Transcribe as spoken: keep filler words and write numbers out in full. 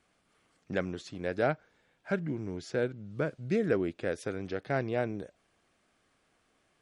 لەم نووسینەدا هەردوو نووسەر بێ لەوەی کە سەرنجەکانیان